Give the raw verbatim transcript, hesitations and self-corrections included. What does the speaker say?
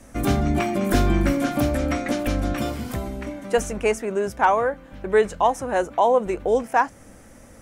Just in case we lose power, the bridge also has all of the old fast